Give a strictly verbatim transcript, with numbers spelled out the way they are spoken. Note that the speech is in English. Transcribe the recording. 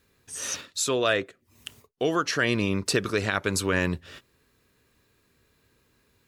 So like overtraining typically happens when